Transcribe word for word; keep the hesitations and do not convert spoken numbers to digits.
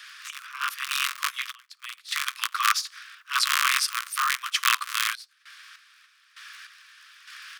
that you have any input you'd like to make to the podcast. As always, I very much welcome those.